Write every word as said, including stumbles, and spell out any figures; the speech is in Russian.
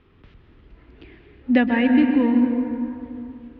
Давай бегом!